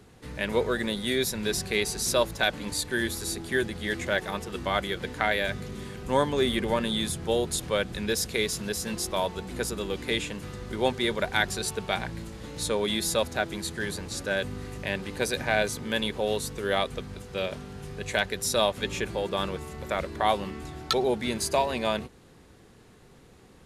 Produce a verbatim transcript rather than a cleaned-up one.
And what we're going to use in this case is self-tapping screws to secure the gear track onto the body of the kayak. Normally you'd want to use bolts, but in this case, in this install, because of the location, we won't be able to access the back. So we'll use self-tapping screws instead. And because it has many holes throughout the, the, the track itself, it should hold on with, without a problem. What we'll be installing on